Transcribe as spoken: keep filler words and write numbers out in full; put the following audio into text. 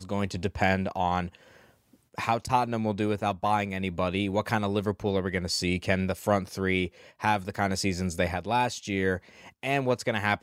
is going to depend on how Tottenham will do without buying anybody. What kind of Liverpool are we going to see? Can the front three have the kind of seasons they had last year? And what's going to happen